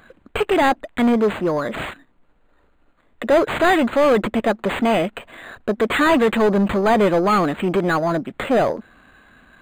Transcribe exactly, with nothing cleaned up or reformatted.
Pick it up, and it is yours." The goat started forward to pick up the snake, but the tiger told him to let it alone if he did not want to be killed.